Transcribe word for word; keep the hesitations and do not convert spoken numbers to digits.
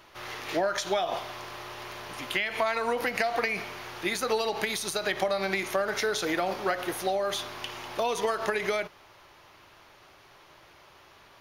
Works well. If you can't find a roofing company, these are the little pieces that they put underneath furniture so you don't wreck your floors. Those work pretty good.